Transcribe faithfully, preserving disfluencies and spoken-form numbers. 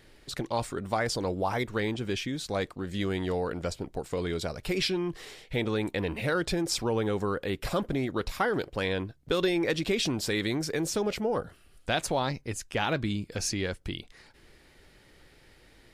can offer advice on a wide range of issues like reviewing your investment portfolio's allocation, handling an inheritance, rolling over a company retirement plan, building education savings, and so much more. That's why it's got to be a C F P.